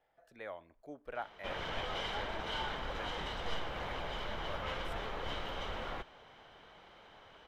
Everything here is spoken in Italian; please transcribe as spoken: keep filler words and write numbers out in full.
Leon, Cupra R.